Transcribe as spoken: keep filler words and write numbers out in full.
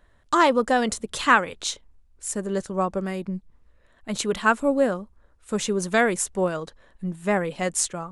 "I will go into the carriage," said the little robber maiden, and she would have her will, for she was very spoiled and very headstrong.